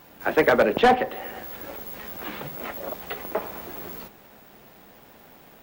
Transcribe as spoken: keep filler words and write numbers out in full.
I think I better check it.